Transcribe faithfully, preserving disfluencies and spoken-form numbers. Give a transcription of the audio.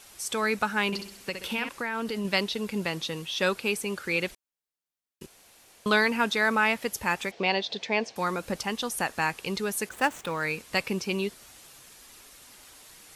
Story behind the Campground Invention Convention, showcasing creative. Learn how Jeremiah Fitzpatrick managed to transform a potential setback into a success story that continues.